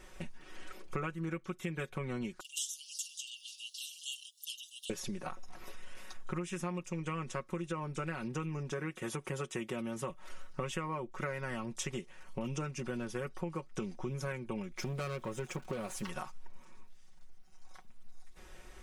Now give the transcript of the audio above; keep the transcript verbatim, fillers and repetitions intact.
블라디미르 푸틴 대통령이 했습니다. 그루시 사무총장은 자포리자 원전의 안전 문제를 계속해서 제기하면서 러시아와 우크라이나 양측이 원전 주변에서의 포격 등 군사행동을 중단할 것을 촉구해왔습니다.